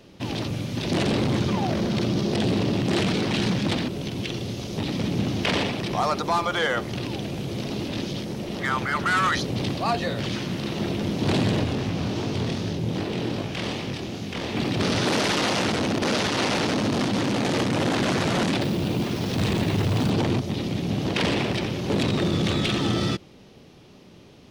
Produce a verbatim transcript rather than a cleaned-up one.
Pilot to Bombardier. Mil Barrows. Roger.